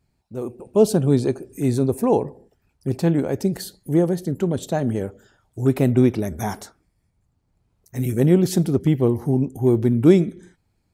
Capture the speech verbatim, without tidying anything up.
The person who is, is on the floor will tell you, I think we are wasting too much time here. We can do it like that. And you, when you listen to the people who, who have been doing